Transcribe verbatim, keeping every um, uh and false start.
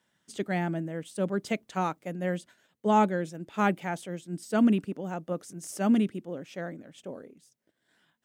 Instagram and there's sober TikTok and there's bloggers and podcasters and so many people have books and so many people are sharing their stories.